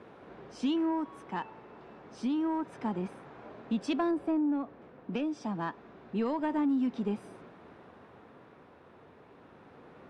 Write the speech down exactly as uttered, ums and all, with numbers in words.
新大塚、新大塚です。いちばん線の電車は茗荷谷行きです。